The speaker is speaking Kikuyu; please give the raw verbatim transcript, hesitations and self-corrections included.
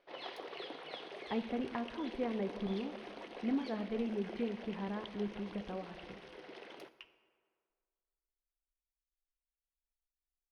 Aikari a kaunti ya Nakuru nĩ magathĩrĩirie Jane Kihara nĩ ũtungata wake.